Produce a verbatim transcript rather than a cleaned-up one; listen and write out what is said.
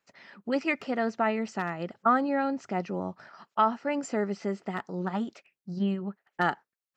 with your kiddos by your side on your own schedule, offering services that light you up.